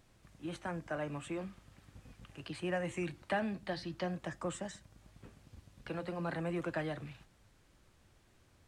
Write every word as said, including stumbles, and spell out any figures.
Y es tanta la emoción que quisiera decir tantas y tantas cosas que no tengo más remedio que callarme.